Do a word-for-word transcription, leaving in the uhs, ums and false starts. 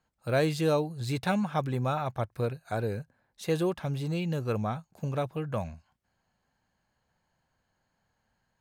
रायजोआव जिथाम हाब्लिमा आफादफोर आरो सेजौ थामजिनै नोगरमा खुंग्राफोर दं।